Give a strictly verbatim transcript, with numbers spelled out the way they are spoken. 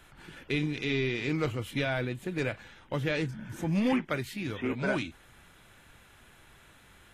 en, eh, en lo social, etcétera. O sea, es, fue muy parecido, sí, pero muy...